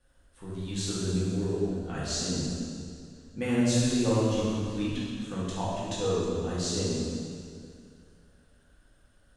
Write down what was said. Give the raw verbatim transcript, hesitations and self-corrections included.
For the use of the new world I sing. Man's physiology complete, from top to toe I sing.